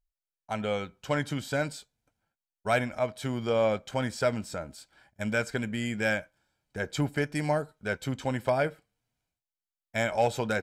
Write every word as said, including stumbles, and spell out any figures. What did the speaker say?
on the twenty-two cents, riding up to the twenty-seven cents. And that's going to be that, that two fifty mark, that two twenty-five, and also that